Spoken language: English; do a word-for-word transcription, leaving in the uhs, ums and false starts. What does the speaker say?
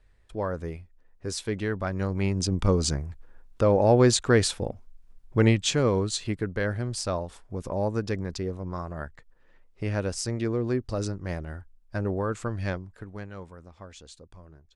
Swarthy, his figure by no means imposing, though always graceful. When he chose, he could bear himself with all the dignity of a monarch. He had a singularly pleasant manner, and a word from him could win over the harshest opponent.